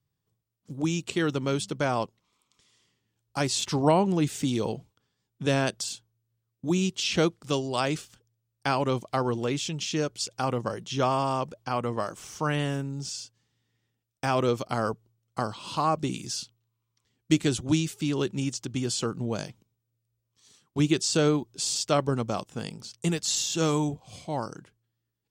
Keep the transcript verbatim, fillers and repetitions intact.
we care the most about, I strongly feel that we choke the life out of our relationships, out of our job, out of our friends, out of our our hobbies, because we feel it needs to be a certain way. We get so stubborn about things, and it's so hard.